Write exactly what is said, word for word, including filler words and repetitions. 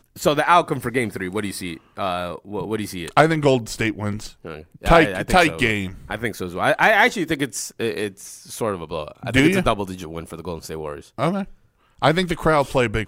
So the outcome for Game Three, what do you see? Uh, what, what do you see? It? I think Golden State wins. Right. Tight, I, I tight so. game. I think so as well. I, I actually think it's it's sort of a blowout. I do think you? it's a double digit win for the Golden State Warriors. Okay. I think the crowd play a big